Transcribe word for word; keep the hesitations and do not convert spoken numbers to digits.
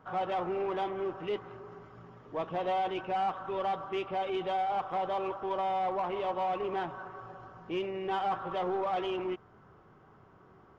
أخذه لم يفلت. وكذلك أخذ ربك إذا أخذ القرى وهي ظالمة إن أخذه أليم.